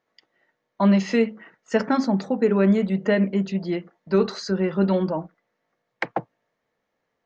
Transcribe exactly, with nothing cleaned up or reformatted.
En effet, certains sont trop éloignés du thème étudié, d'autres seraient redondants.